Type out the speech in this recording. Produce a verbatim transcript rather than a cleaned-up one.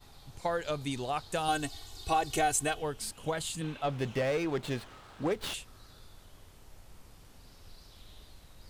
part of the Locked On Podcast Network's question of the day, which is which